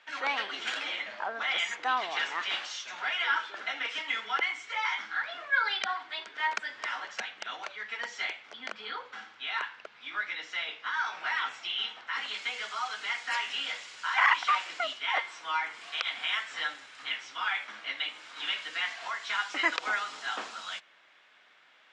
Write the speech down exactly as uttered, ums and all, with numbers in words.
thing out of the stone. Straight up and make a new one instead. I really don't think that's a... Alex, I know what you're gonna say. You do? Yeah. You were gonna say, oh, wow, Steve, how do you think of all the best ideas? I wish I could be that smart and handsome and smart and make you make the best pork chops in the world. Oh, like